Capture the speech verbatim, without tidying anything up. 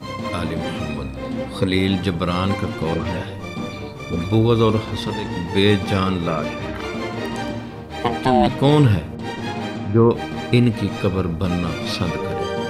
आले मोहम्मद। खलील जबरान का कौल है, बुग़्ज़ और हसद एक बेजान लाश है। कौन है जो इनकी कब्र बनना पसंद करे?